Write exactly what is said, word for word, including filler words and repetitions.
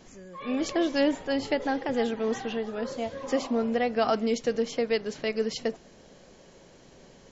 Myślę, że to jest to świetna okazja, żeby usłyszeć właśnie coś mądrego, odnieść to do siebie, do swojego doświadczenia.